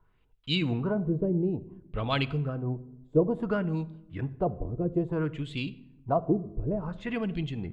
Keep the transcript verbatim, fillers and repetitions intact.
ఈ ఉంగరం డిజైన్ని ప్రామాణికంగాను, సొగసుగాను ఎంత బాగా చేశారో చూసి నాకు భలే ఆశ్చర్యం అనిపించింది.